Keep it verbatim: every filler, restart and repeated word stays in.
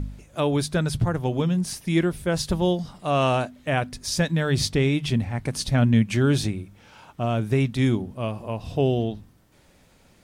uh, was done as part of a women's theater festival uh, at Centenary Stage in Hackettstown, New Jersey. Uh, they do a, a whole